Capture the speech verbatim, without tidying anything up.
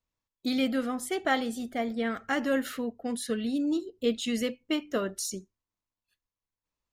Il est devancé par les Italiens Adolfo Consolini et Giuseppe Tozzi.